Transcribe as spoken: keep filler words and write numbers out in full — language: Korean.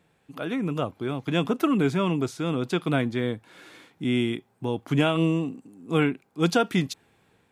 깔려 있는 것 같고요. 그냥 겉으로 내세우는 것은 어쨌거나 이제 이 뭐 분양을 어차피